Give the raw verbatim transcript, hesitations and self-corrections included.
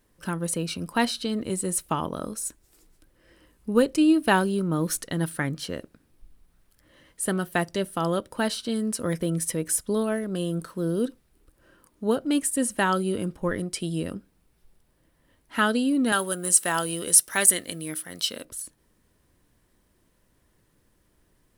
Conversation question is as follows. What do you value most in a friendship? Some effective follow-up questions or things to explore may include, what makes this value important to you? How do you know when this value is present in your friendships?